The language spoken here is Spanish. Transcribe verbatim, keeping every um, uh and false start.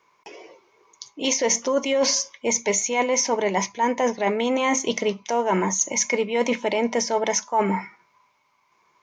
Hizo estudios especiales sobre las plantas gramíneas y criptógamas, escribió diferentes obras como